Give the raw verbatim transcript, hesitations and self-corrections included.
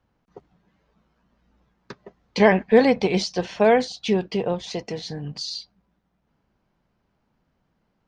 Tranquility is the first duty of citizens.